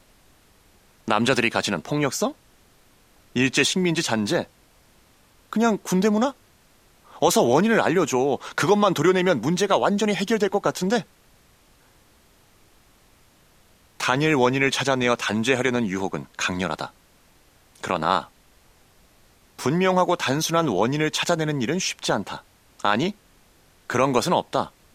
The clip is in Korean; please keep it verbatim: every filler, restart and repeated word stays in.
남자들이 가지는 폭력성? 일제 식민지 잔재? 그냥 군대 문화? 어서 원인을 알려줘. 그것만 도려내면 문제가 완전히 해결될 것 같은데? 단일 원인을 찾아내어 단죄하려는 유혹은 강렬하다. 그러나 분명하고 단순한 원인을 찾아내는 일은 쉽지 않다. 아니, 그런 것은 없다.